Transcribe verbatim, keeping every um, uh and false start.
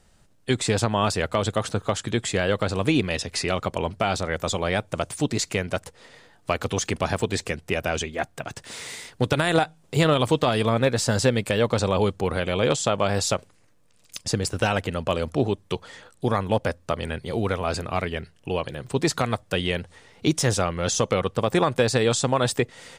Yksi ja sama asia. Kausi kaksituhattakaksikymmentäyksi jää jokaisella viimeiseksi jalkapallon pääsarjatasolla jättävät futiskentät, vaikka tuskinpa he futiskenttiä täysin jättävät. Mutta näillä hienoilla futaajilla on edessään se, mikä jokaisella huippu-urheilijalla jossain vaiheessa, se mistä täälläkin on paljon puhuttu, uran lopettaminen ja uudenlaisen arjen luominen. Futiskannattajien itsensä on myös sopeuduttava tilanteeseen, jossa monesti